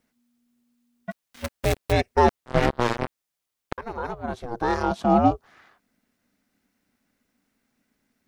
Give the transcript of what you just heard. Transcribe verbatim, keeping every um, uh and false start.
Mano, mano, pero si no te he dejado solo.